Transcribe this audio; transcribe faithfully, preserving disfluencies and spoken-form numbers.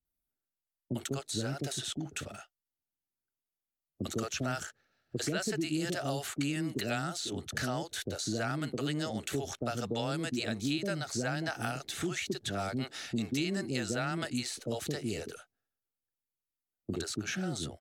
Und Gott sah, dass es gut war. Und Gott sprach: Es lasse die Erde aufgehen, Gras und Kraut, das Samen bringe und fruchtbare Bäume, die ein jeder nach seiner Art Früchte tragen, in denen ihr Same ist auf der Erde. Und es geschah so.